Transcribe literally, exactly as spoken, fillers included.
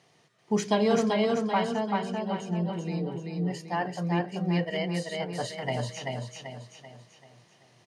Posteriorment passa a l'Illa dels Mil Olius i més tard també tindria drets a les creus.